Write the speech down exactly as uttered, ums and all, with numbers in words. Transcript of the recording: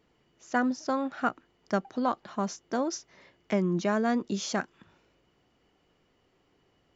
Samsung Hub The Plot Hostels and Jalan Ishak